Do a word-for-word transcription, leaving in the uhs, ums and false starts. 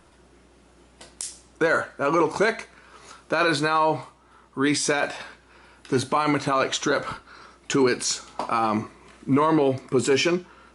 There, that little click, that has now reset this bimetallic strip to its um, normal position.